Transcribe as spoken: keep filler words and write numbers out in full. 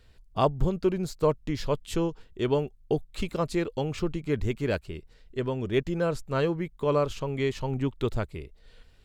আভ্যন্তরীণ স্তরটি স্বচ্ছ এবং অক্ষিকাঁচের অংশটিকে ঢেকে রাখে এবং রেটিনার স্নায়বিক কলার সঙ্গে সংযুক্ত থাকে।